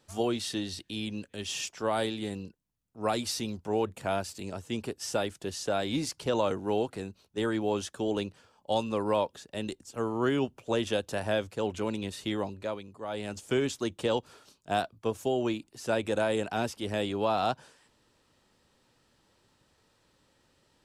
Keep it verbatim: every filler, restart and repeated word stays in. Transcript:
voices in Australian racing broadcasting, I think it's safe to say, is Kel O'Rourke, and there he was calling On the Rocks. And it's a real pleasure to have Kel joining us here on Going Greyhounds. Firstly, Kel, uh, before we say good day and ask you how you are,